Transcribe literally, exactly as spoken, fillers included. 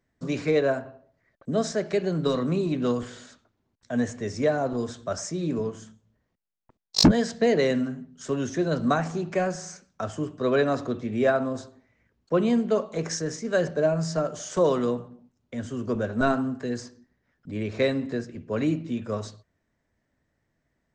dijera, no se queden dormidos, anestesiados, pasivos. No esperen soluciones mágicas a sus problemas cotidianos, poniendo excesiva esperanza solo en sus gobernantes, dirigentes y políticos.